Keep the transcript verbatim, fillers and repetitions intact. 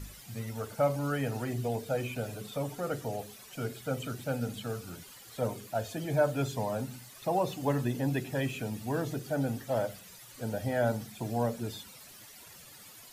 the recovery and rehabilitation that's so critical to extensor tendon surgery. So I see you have this on. Tell us what are the indications. Where is the tendon cut in the hand to warrant this